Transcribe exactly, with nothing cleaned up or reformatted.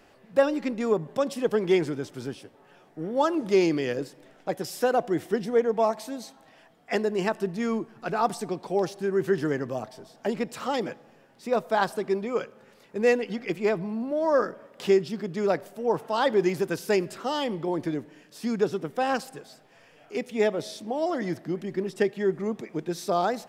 Then you can do a bunch of different games with this position. One game is like to set up refrigerator boxes, and then they have to do an obstacle course to the refrigerator boxes. And you can time it, see how fast they can do it. And then you, if you have more kids, you could do like four or five of these at the same time going through the, see who does it the fastest. If you have a smaller youth group, you can just take your group with this size,